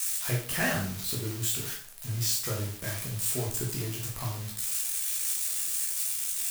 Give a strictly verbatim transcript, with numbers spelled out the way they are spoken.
I can, said the rooster, and he strutted back and forth at the edge of the pond.